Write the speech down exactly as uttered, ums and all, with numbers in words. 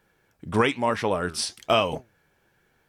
great martial arts. Oh,